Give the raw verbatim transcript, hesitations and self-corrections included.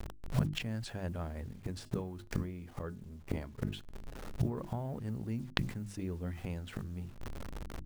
What chance had I against those three hardened campers, who were all in league to conceal their hands from me?